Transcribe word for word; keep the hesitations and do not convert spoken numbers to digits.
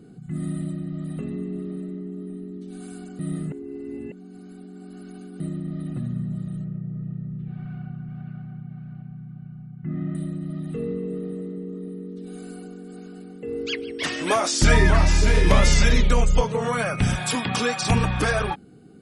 My city, my city, my city don't fuck around. Two clicks on the battle.